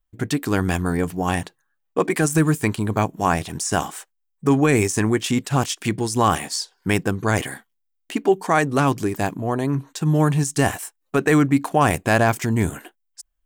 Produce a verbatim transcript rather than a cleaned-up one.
particular memory of Wyatt, but because they were thinking about Wyatt himself. The ways in which he touched people's lives made them brighter. People cried loudly that morning to mourn his death, but they would be quiet that afternoon.